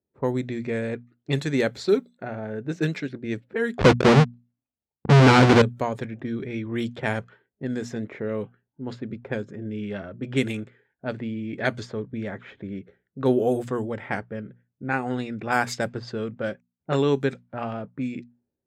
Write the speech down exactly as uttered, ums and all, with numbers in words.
before we do get into the episode, uh, this intro is going to be a very quick one. I'm not going to bother to do a recap in this intro, mostly because in the uh, beginning of the episode, we actually go over what happened, not only in the last episode, but a little bit uh, be